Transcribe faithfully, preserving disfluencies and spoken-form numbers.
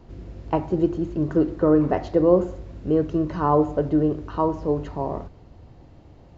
Activities include growing vegetables milking cows or doing household chores